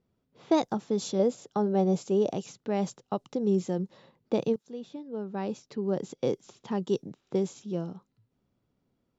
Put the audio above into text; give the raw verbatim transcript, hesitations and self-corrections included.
Fed officials on Wednesday expressed optimism that inflation will rise towards its target this year